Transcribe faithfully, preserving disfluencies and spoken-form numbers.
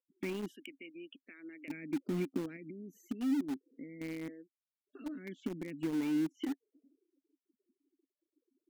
penso que teria que estar na grade curricular de ensino, é, falar sobre a violência,